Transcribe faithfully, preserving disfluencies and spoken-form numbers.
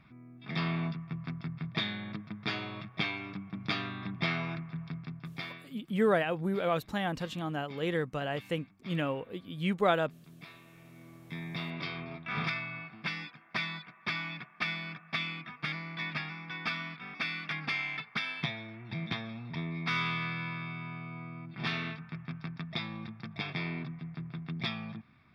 You're right. I, we, I was planning on touching on that later, but I think, you know, you brought up